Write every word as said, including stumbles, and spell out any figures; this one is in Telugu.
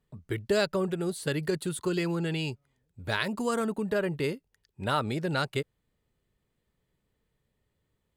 బిడ్డ ఎకౌంటును సరిగ్గా చూసుకోలేమోనని బ్యాంకు వారు అనుకుంటారంటే నా మీద నాకే